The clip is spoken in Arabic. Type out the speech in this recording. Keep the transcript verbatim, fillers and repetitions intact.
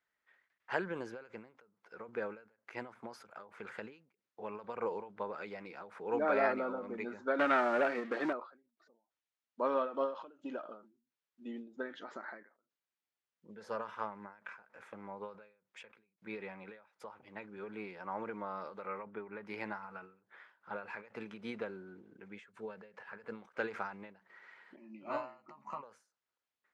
هل بالنسبة لك إن أنت تربّي أولادك هنا في مصر أو في الخليج والّا برّه أوروبا بقى يعني أو في لا، أوروبا لا، يعني لا، لأ، أو أمريكا؟ بالنسبة لي أنا لأ، يبقى هنا أو خليج بصراحة. برّه برّه خالص دي لأ، دي بالنسبة لي مش أحسن حاجة. بصراحة معاك حق في الموضوع ده بشكل كبير، يعني ليّا واحد صاحبي هناك بيقول لي: "أنا عمري ما أقدر أربّي ولادي هنا على ال على الحاجات الجديدة اللي بيشوفوها ديّة، الحاجات المختلفة عننا." يعني آه، آآ طب يعني خلاص،